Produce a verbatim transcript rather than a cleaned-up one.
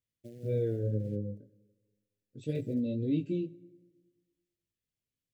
آه، شايف إن إنريكي